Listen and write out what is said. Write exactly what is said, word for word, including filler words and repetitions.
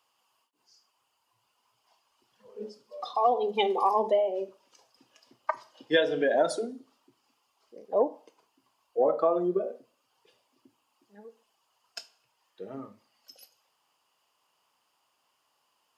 Calling him all day. He hasn't been answering? Nope. Or calling you back? Nope. Damn.